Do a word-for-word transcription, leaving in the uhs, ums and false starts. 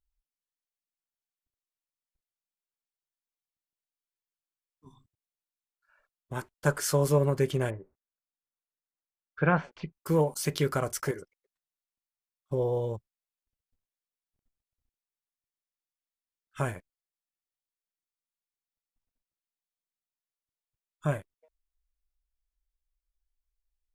全く想像のできない。プラスチックを石油から作る。おー、はい、はい。